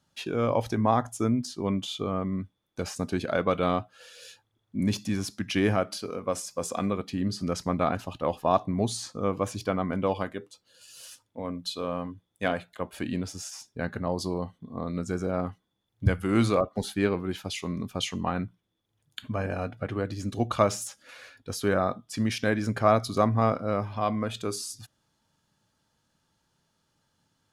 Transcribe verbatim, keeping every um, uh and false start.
äh, auf dem Markt sind und ähm, dass natürlich Alba da nicht dieses Budget hat, was, was andere Teams und dass man da einfach da auch warten muss, äh, was sich dann am Ende auch ergibt. Und ähm, ja, ich glaube, für ihn ist es ja genauso äh, eine sehr, sehr nervöse Atmosphäre, würde ich fast schon, fast schon meinen. Weil, ja, weil du ja diesen Druck hast, dass du ja ziemlich schnell diesen Kader zusammen ha- äh, haben möchtest.